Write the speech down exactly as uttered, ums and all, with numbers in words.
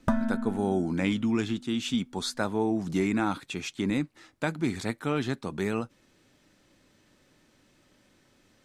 takovou nejdůležitější postavou v dějinách češtiny, tak bych řekl, že to byl